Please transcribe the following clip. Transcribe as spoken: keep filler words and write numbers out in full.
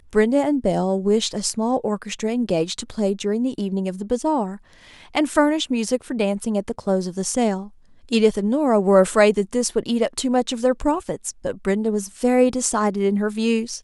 Brenda and Belle wished a small orchestra engaged to play during the evening of the bazaar, and furnished music for dancing at the close of the sale. Edith and Nora were afraid that this would eat up too much of their profits, but Brenda was very decided in her views.